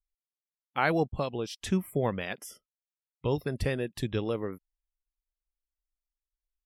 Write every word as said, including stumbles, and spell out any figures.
I will publish two formats, both intended to deliver